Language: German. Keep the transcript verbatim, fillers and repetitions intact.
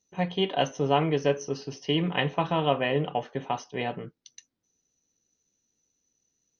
Paket als zusammengesetztes System einfacherer Wellen aufgefasst werden.